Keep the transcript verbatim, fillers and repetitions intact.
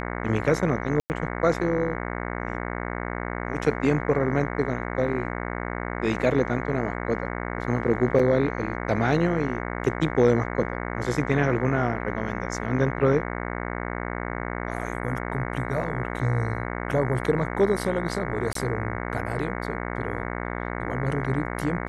En mi casa no tengo mucho espacio, ni mucho tiempo realmente con el cual dedicarle tanto a una mascota. Eso me preocupa igual el tamaño y qué tipo de mascota. No sé si tienes alguna recomendación dentro de... Ah, igual complicado porque, claro, cualquier mascota, sea lo que sea, podría ser un canario, ¿sí? Pero igual va a requerir tiempo